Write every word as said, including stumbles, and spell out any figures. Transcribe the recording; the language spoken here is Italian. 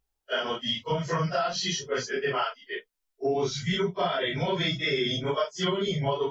eh, di confrontarsi su queste tematiche o sviluppare nuove idee e innovazioni in modo